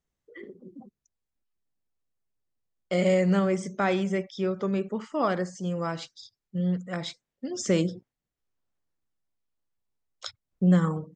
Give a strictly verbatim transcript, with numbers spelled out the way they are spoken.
É, não, esse país aqui eu tomei por fora, assim, eu acho que, hum, acho, não sei. Não.